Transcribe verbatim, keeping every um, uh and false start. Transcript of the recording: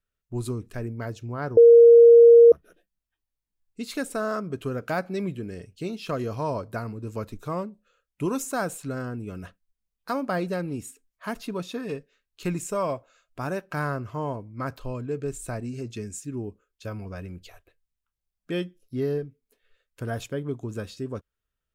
بزرگترین مجموعه رو داره. هیچ کس هم به طور قطع نمیدونه که این شایعه ها در مورد واتیکان درسته اصلا یا نه. اما بعیدم نیست. هر چی باشه کلیسا برای قرنها مطالب صریح جنسی رو جمع آوری میکرده. بیاید یه فلشبک به گذشته واتیکان.